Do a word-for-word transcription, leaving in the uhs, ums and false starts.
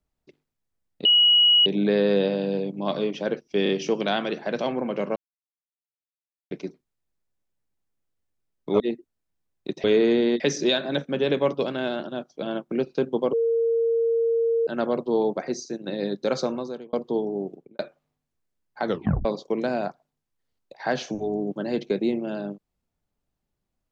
ال- ما- مش عارف، شغل عملي، حاجات عمره ما جربها كده. وتحس يعني انا في مجالي برضو، انا انا في انا كليه الطب برضو. انا برضو بحس ان الدراسه النظري برضو لا، حاجه خالص، كلها حشو ومناهج قديمه.